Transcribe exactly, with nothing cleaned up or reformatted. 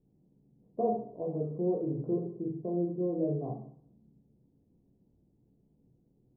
Stops on the tour include historical landmarks